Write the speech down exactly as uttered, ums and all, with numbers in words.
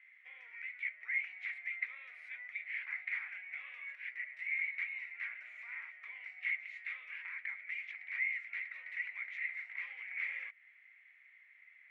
Make it rain just because simply I got enough. That dead end nine to five gon' get me stuck. I got major plans, nigga. Take my checks and blow it up.